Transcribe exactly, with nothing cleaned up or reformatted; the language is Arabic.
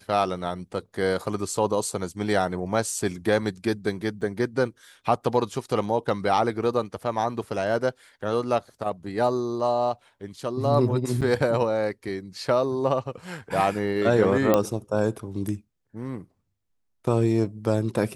فعلا عندك آه، خالد الصاوي اصلا يا زميلي، يعني ممثل جامد جدا جدا جدا. حتى برضه شفت لما هو كان بيعالج رضا، انت فاهم، عنده في العياده كان يقول لك طب يلا ان شاء الله موت في هواك ان شاء الله. يعني ايوه، جميل. الرقصة بتاعتهم دي. مم. طيب انت